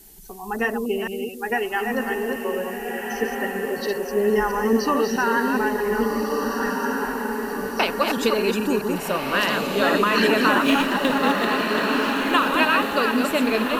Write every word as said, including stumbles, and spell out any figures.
insomma magari, magari cambia tutto l'assistente, cioè si vediamo non solo sani ma anche beh, può succedere di tutto insomma, eh, ormai di no, tra l'altro mi sembra che